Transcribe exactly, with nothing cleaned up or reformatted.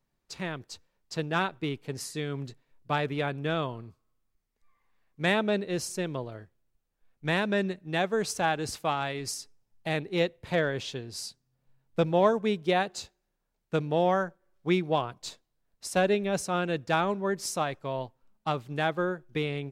tempt to not be consumed by the unknown. Mammon is similar. Mammon never satisfies, and it perishes. The more we get, the more we want, setting us on a downward cycle of never being